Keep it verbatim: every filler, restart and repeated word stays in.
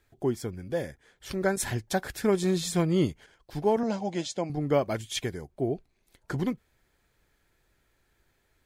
고 있었는데 순간 살짝 흐트러진 시선이 국어를 하고 계시던 분과 마주치게 되었고 그분은